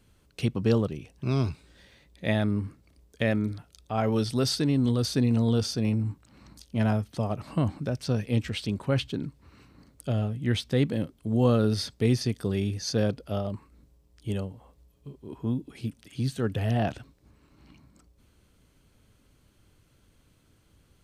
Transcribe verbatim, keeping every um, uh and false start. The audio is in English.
capability. Mm. And and I was listening and listening and listening, and I thought, huh, that's an interesting question. Uh, your statement was basically said, um, you know, who he he's their dad.